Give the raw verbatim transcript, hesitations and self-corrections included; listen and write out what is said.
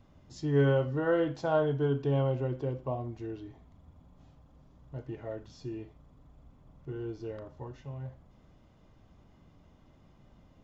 See a very tiny bit of damage right there at the bottom of the jersey. Might be hard to see, but it is there, unfortunately.